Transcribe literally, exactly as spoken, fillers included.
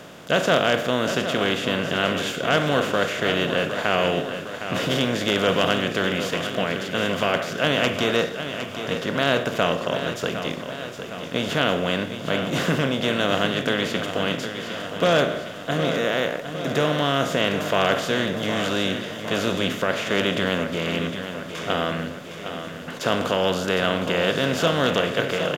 That's how I feel in the situation, and I'm just I'm more frustrated at how the Kings gave up one hundred thirty-six points, and then Fox. I mean, I get it. Like, you're mad at the foul call, and it's like, dude, are you trying to win? Like, when you're giving up one hundred thirty-six points, but I mean, I, Domas and Fox, they're usually visibly frustrated during the game. Um, some calls they don't get, and some are like, okay. Like,